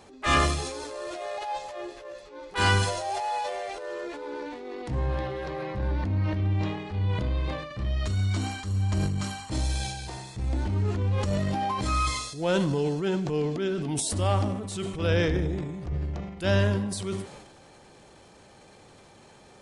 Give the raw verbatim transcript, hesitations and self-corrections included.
When marimba rhythm starts to play, dance with